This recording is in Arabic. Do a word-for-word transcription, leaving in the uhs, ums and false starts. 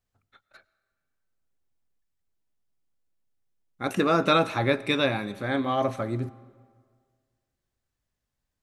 هات لي بقى ثلاث حاجات كده يعني، فاهم، اعرف اجيب.